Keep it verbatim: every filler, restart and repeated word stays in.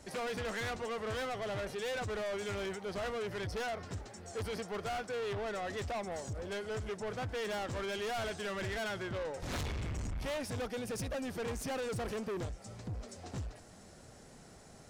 Eso a veces nos genera un poco de problema con la brasilera, pero lo, lo sabemos diferenciar. Eso es importante y bueno, aquí estamos. Lo, lo, lo importante es la cordialidad latinoamericana ante todo. ¿Qué es lo que necesitan diferenciar de los argentinos?